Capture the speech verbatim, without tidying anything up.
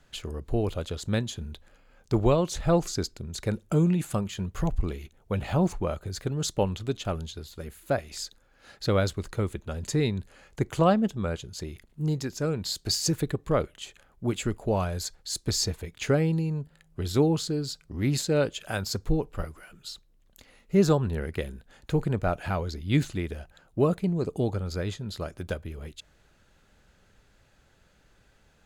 report I just mentioned, the world's health systems can only function properly when health workers can respond to the challenges they face. So as with COVID nineteen, the climate emergency needs its own specific approach, which requires specific training, resources, research and support programs. Here's Omnia again, talking about how as a youth leader, working with organizations like the W H O